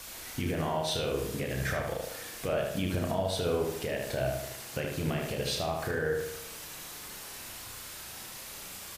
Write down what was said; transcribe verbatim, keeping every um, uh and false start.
you can also get in trouble. But you can also get, uh, like you might get a stalker